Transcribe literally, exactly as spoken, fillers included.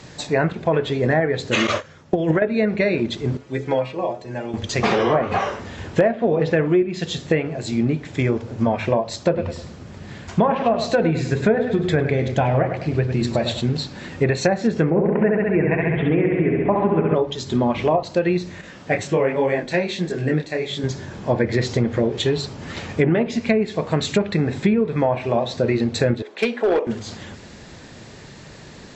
philosophy, anthropology and area studies already engage in, with martial art in their own particular way. Therefore, is there really such a thing as a unique field of martial arts studies? Martial arts studies is the first book to engage directly with these questions. It assesses the multiplicity and heterogeneity of possible approaches to martial arts studies, exploring orientations and limitations of existing approaches. It makes a case for constructing the field of martial arts studies in terms of key coordinates